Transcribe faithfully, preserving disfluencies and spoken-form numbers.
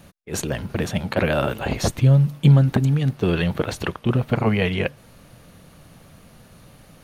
es la empresa encargada de la gestión y mantenimiento de la infraestructura ferroviaria.